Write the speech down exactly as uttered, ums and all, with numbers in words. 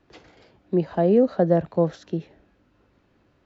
михаил ходорковский